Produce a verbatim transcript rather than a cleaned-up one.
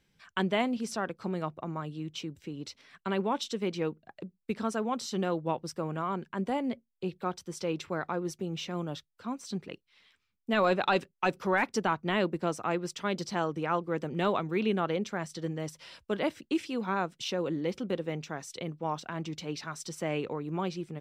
And then he started coming up on my YouTube feed. And I watched a video because I wanted to know what was going on. And then it got to the stage where I was being shown it constantly. Now, I've I've I've corrected that now because I was trying to tell the algorithm, no, I'm really not interested in this. But if if you have show a little bit of interest in what Andrew Tate has to say, or you might even